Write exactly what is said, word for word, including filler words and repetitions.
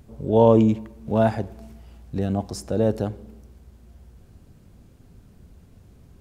واي واحد اللي هي ناقص تلاتة